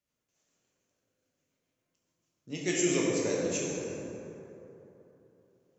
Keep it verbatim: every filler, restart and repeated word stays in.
Не хочу запускать ничего.